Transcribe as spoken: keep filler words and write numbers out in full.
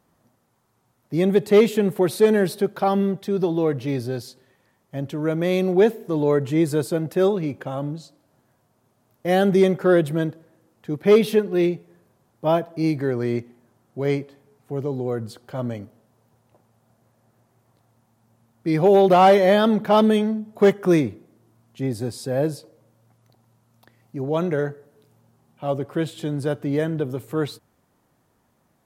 The invitation for sinners to come to the Lord Jesus and to remain with the Lord Jesus until He comes, and the encouragement to patiently but eagerly wait for the Lord's coming. Behold, I am coming quickly, Jesus says. You wonder how the Christians at the end of the first